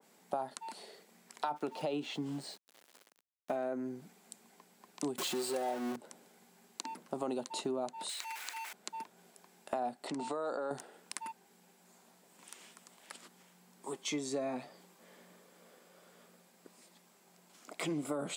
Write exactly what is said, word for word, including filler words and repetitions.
back applications, um, which is, um, I've only got two apps, uh, Converter, which is, uh, convert